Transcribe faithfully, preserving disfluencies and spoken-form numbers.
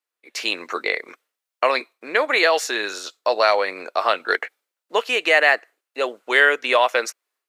eighteen per game. I don't think nobody else is allowing one hundred. Looking again at, you know, where the offense